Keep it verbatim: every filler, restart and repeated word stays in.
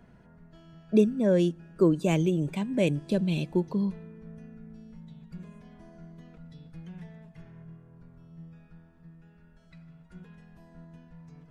Đến nơi, cụ già liền khám bệnh cho mẹ của cô.